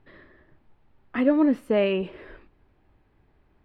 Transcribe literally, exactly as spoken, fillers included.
I don't want to say